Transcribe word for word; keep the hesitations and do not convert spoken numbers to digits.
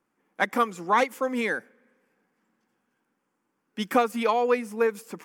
That comes right from here. Because he always lives to